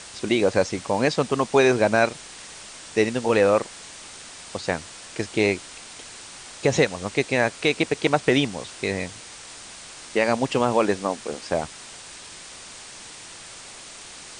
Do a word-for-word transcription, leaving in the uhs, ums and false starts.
su liga. O sea, si con eso tú no puedes ganar teniendo un goleador, o sea, ¿qué, qué, qué hacemos, no? ¿Qué, qué, qué, qué- qué más pedimos? Que, que haga mucho más goles, no, pues, o sea,